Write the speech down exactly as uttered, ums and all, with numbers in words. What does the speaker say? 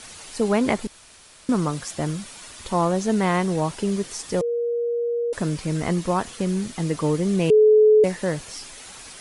So when at amongst them, tall as a man walking with still, welcomed him and brought him and the golden maid their hearths.